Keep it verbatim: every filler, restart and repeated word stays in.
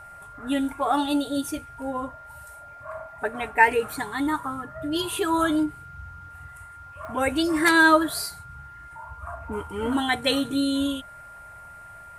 Yun po ang iniisip ko. Pag nag-college ang anak ko, tuition, boarding house, Mm-mm. mga daily